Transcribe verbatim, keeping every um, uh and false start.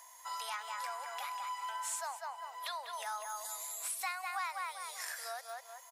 良有感，宋陆游。三万里河